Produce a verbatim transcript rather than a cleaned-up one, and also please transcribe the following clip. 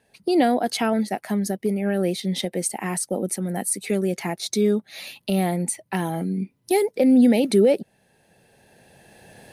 you know, a challenge that comes up in your relationship is to ask, what would someone that's securely attached do? And, um, yeah, and you may do it.